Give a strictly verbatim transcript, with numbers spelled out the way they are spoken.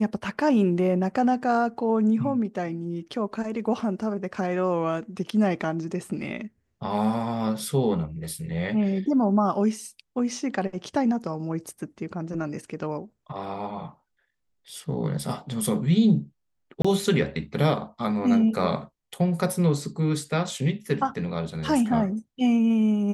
やっぱ高いんで、なかなかこう日うん。本みたいに今日帰りご飯食べて帰ろうはできない感じですね。ああ、そうなんですね。えーでもまあ美味し、美味しいから行きたいなとは思いつつっていう感じなんですけど、ああ、そうです。あ、でもそう、ウィーン、オーストリアって言ったら、あの、なんえーか、とんかつの薄くしたシュニッツェルっあ、ていうのがあるじゃないではいはい。すか。え